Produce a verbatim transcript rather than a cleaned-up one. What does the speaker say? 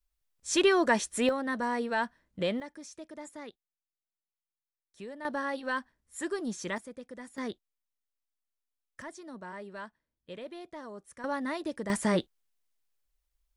資料が必要な場合は連絡してください。急な場合はすぐに知らせてください。火事の場合はエレベーターを使わないでください。